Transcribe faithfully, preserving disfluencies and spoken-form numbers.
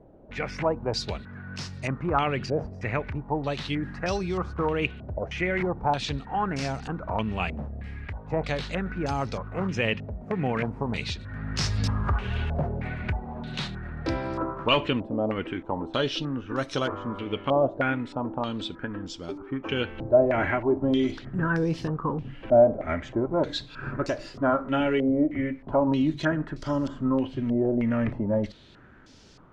just like this one. N P R exists to help people like you tell your story or share your passion on air and online. Check out n p r dot n z for more information. Welcome to Manawatu Conversations, recollections of the past and sometimes opinions about the future. Today I have with me Nairi Finkel. And I'm Stuart Burks. Okay, now Nairi, you, you told me you came to Palmerston North in the early nineteen eighties.